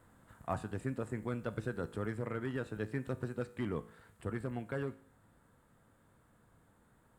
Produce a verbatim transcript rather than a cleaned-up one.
a setecientos cincuenta pesetas. Chorizo Revilla, setecientos pesetas kilo. Chorizo Moncayo,